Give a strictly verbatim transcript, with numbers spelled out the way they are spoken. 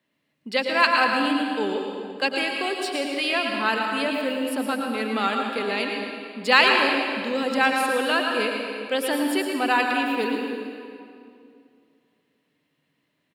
जकरा अधीन ओ कतेको क्षेत्रीय भारतीय फिल्मसभक निर्माण कयलनि, जाहिमे दू हजार सोलह के प्रशंसित मराठी फिल्म